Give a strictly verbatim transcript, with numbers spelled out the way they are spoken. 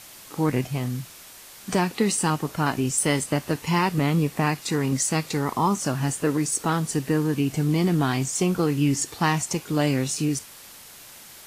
ported him. Doctor Salpapati says that the pad manufacturing sector also has the responsibility to minimize single-use plastic layers used